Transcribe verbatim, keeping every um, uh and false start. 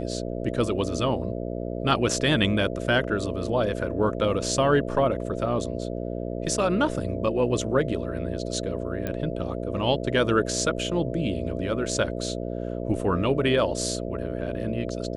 because it was his own, notwithstanding that the factors of his life had worked out a sorry product for thousands. He saw nothing but what was regular in his discovery at Hintock of an altogether exceptional being of the other sex, who for nobody else would have had any existence.